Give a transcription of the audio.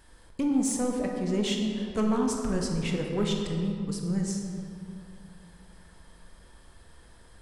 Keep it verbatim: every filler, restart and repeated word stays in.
In his self-accusation, the last person he should have wished to meet was Liz.